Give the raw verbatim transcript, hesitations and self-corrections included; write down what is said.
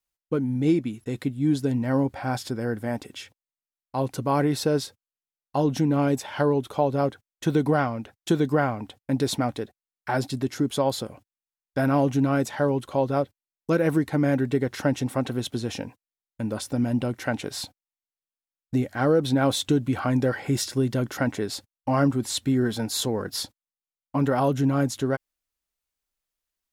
but maybe they could use the narrow pass to their advantage. Al-Tabari says, Al-Junayd's herald called out, "To the ground, to the ground," and dismounted, as did the troops also. Then Al-Junayd's herald called out, "Let every commander dig a trench in front of his position," and thus the men dug trenches. The Arabs now stood behind their hastily dug trenches, armed with spears and swords. Under Al-Junayd's direction,